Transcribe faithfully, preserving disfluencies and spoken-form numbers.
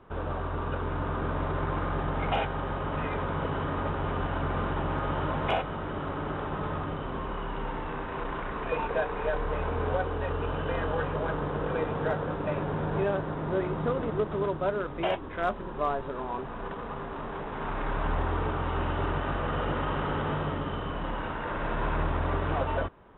You know, the utilities look a little better if the traffic advisor on.